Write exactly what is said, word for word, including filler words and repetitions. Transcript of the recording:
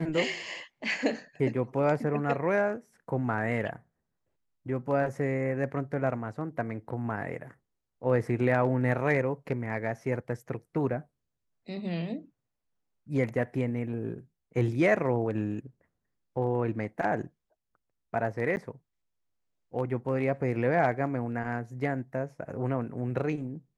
que yo puedo hacer unas ruedas con madera. Yo puedo hacer de pronto el armazón también con madera. O decirle a un herrero que me haga cierta estructura Ujú. y él ya tiene el, el hierro o el, o el metal para hacer eso. O yo podría pedirle, vea, hágame unas llantas, a- una- un rin